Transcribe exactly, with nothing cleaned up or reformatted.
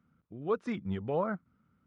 What's eating you, boy?